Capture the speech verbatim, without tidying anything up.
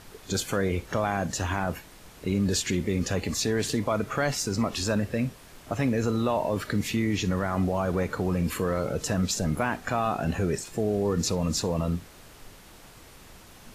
just very glad to have the industry being taken seriously by the press as much as anything. I think there's a lot of confusion around why we're calling for a, a ten percent V A T cut and who it's for and so on and so on. And